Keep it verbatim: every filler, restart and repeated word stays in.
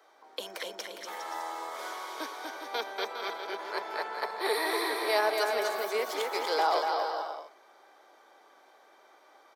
Ingrid. Ingrid. Ihr habt das nicht wirklich geglaubt.